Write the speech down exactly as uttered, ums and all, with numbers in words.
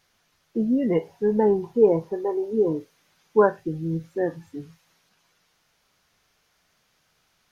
The unit remained here for many years, working these services.